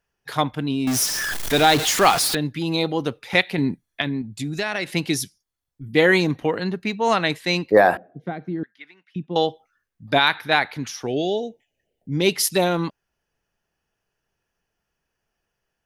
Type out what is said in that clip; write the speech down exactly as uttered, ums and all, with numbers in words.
companies that I trust, and being able to pick and, and do that, I think is very important to people. And I think yeah. the fact that you're giving people back that control makes them